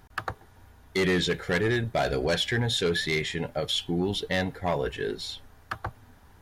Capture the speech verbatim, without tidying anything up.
It is accredited by the Western Association of Schools and Colleges.